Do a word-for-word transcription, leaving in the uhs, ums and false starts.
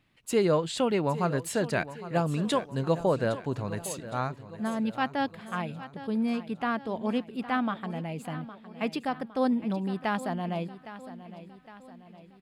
借由狩猎文化的策展，让民众能够获得不同的启发。那你发的海，不管kita tu urip ita mahananaisan, hai jika ketun nomita sananai.